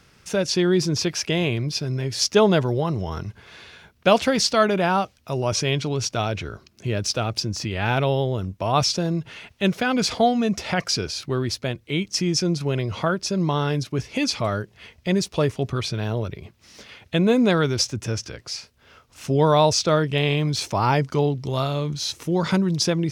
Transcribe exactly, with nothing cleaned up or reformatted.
that series in six games, and they've still never won one. Beltre started out a Los Angeles Dodger. He had stops in Seattle and Boston and found his home in Texas, where he spent eight seasons winning hearts and minds with his heart and his playful personality. And then there are the statistics. Four All-Star games, five Gold Gloves, four hundred seventy